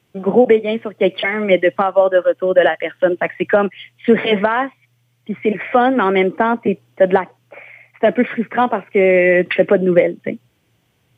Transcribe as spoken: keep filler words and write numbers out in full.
gros béguin sur quelqu'un, mais de pas avoir de retour de la personne. Fait que c'est comme, tu rêvasses, puis c'est le fun, mais en même temps, t'es, t'as de la, c'est un peu frustrant parce que tu fais pas de nouvelles, tu sais.